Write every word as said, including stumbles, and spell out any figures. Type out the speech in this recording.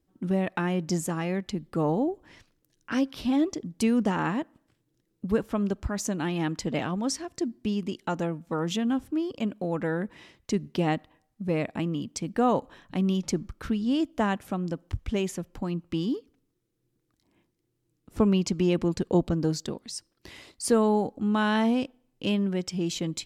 where I desire to go, I can't do that with, from the person I am today. I almost have to be the other version of me in order to get where I need to go. I need to create that from the place of point B for me to be able to open those doors. So my invitation to